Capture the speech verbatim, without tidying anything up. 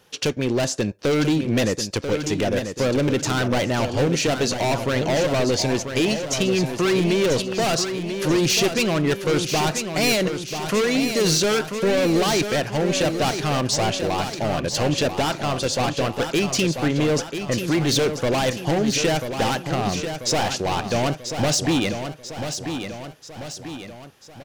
took me less than thirty minutes to put together. For a limited time right now, Home Chef is offering all of our listeners eighteen free meals plus free shipping on your first box and free dessert for life at homechef.com slash locked on. That's homechef.com slash locked on for eighteen free meals and free dessert for life. homechef.com slash locked on. Must be an on. Must be an on. Must be an on.